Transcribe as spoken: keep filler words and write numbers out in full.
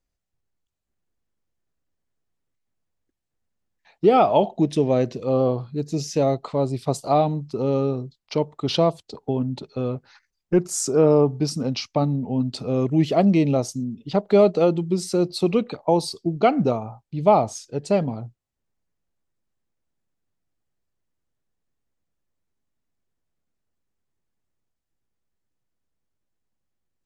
Ja, auch gut soweit. Äh, jetzt ist es ja quasi fast Abend, äh, Job geschafft und äh, jetzt äh, bisschen entspannen und äh, ruhig angehen lassen. Ich habe gehört, äh, du bist äh, zurück aus Uganda. Wie war's? Erzähl mal.